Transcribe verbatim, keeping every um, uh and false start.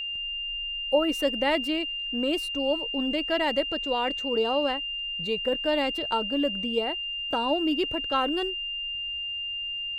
होई सकदा ऐ जे में स्टोव उं'दे घरै दे पचोआड़ छोड़ेआ होऐ। जेकर घरै च अग्ग लगदी ऐ तां ओह् मिगी फटकारङन।